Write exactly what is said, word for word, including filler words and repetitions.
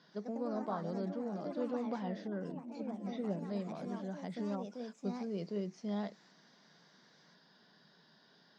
这工作能保留得住呢？最终不还是基本还是人类嘛，就是还是要和自己最亲爱